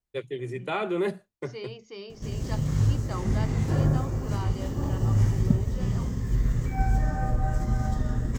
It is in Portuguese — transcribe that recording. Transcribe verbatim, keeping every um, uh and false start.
Deve ter visitado, né? Sim, sim, sim. Já, então, daqui da Austrália para Nova Zelândia é um